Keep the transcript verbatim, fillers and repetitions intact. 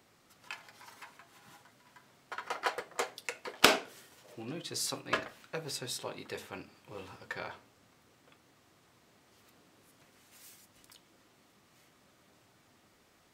we'll notice something ever so slightly different will occur.